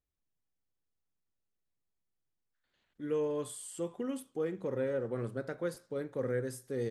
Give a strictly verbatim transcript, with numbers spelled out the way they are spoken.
Los Oculus pueden correr, bueno, los MetaQuest pueden correr este